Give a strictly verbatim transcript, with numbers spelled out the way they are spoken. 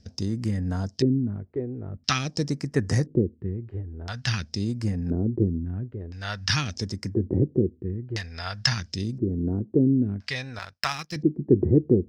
ती घेना तिन्ना केना तात तिकित धेते ते घेना धाती घेना धिन्ना घेना धात तिकित धेते ते घेना धाती घेना तिन्ना केना तात तिकित धेते